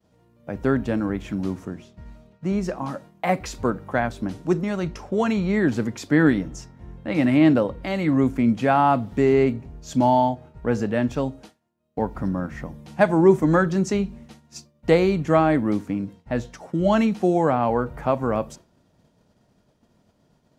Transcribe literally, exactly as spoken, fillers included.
by third-generation roofers. These are expert craftsmen with nearly twenty years of experience. They can handle any roofing job, big, small, residential, or commercial. Have a roof emergency? Stay Dry Roofing has twenty-four hour cover-ups